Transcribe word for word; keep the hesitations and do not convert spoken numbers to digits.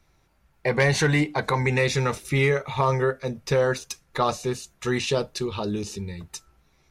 Eventually, a combination of fear, hunger, and thirst causes Trisha to hallucinate.